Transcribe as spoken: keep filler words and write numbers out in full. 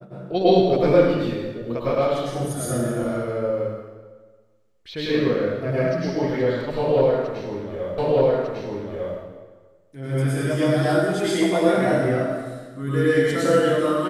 O o kadar iyi ki, o kadar çok güzel, eee, şey şey böyle, yani yani çok oyuncu gerçekten tam olarak çok oyuncu ya. Tam olarak çok oyuncu ya. Evet, mesela ya geldiğince şey falan geldi ya. Böyle geçen reklamda